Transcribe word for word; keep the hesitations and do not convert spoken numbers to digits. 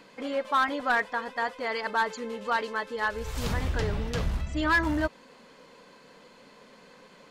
એ પાણી વાળતા હતા ત્યારે આ બાજુની વાડીમાંથી આવી સિંહણે કર્યો હુમલો સિંહણ હુમલો